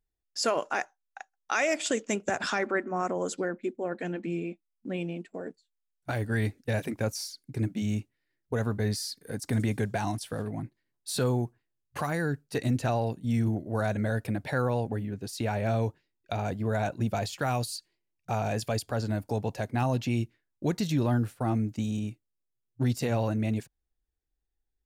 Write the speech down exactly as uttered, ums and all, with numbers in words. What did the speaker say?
So I, I actually think that hybrid model is where people are going to be leaning towards. I agree. Yeah, I think that's going to be what everybody's, it's going to be a good balance for everyone. So prior to Intel, you were at American Apparel, where you were the C I O. Uh, you were at Levi Strauss uh, as vice president of global technology. What did you learn from the retail and manufacturing?